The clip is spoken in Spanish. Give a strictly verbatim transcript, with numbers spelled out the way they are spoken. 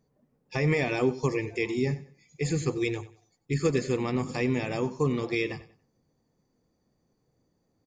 Jaime Araujo Rentería es su sobrino, hijo de su hermano Jaime Araujo Noguera.